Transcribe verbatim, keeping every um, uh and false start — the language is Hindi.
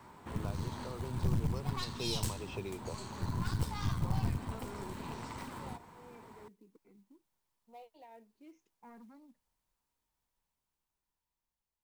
लार्जेस्ट ऑर्गन जो लिवर होना चाहिए हमारे शरीर का। Largest organ